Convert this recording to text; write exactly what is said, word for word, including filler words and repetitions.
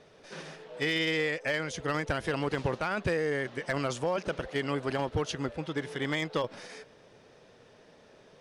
E è sicuramente una fiera molto importante, è una svolta perché noi vogliamo porci come punto di riferimento